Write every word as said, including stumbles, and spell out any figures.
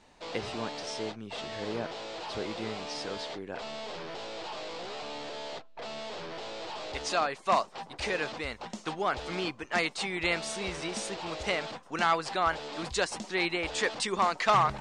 If you want to save me, you should hurry up. Because what you're doing is so screwed up. It's all your fault. You could have been the one for me, but now you're too damn sleazy, sleeping with him. When I was gone, it was just a three-day trip to Hong Kong.